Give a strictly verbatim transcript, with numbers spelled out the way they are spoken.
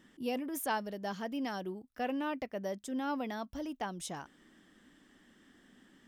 ಎರಡು ಸಾವಿರದ ಹದಿನಾರು ಕರ್ನಾಟಕದ ಚುನಾವಣಾ ಫಲಿತಾಂಶ.